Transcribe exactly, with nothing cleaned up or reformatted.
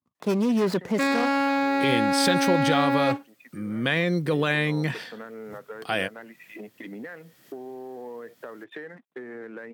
Can you use a pistol? In Central Java, Mangalang, I